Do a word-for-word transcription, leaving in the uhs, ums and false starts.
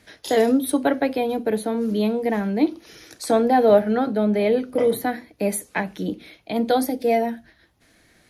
Se ven súper pequeños, pero son bien grandes. Son de adorno, donde él cruza es aquí. Entonces queda